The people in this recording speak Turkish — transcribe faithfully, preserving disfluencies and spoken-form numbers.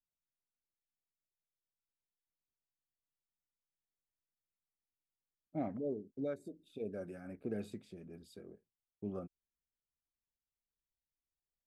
Ha, böyle klasik şeyler, yani klasik şeyleri seviyor.